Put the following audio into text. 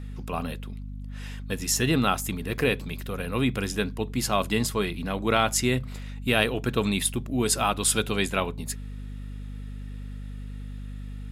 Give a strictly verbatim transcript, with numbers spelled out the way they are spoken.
tú planétu. Medzi sedemnástimi dekrétmi, ktoré nový prezident podpísal v deň svojej inaugurácie, je aj opätovný vstup ú es á do Svetovej zdravotníckej